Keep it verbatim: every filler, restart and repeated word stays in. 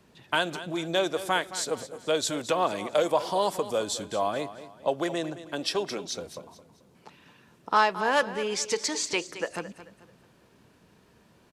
And we know the facts of those who are dying. Over half of those who die are women and children so far. I've heard the statistic that...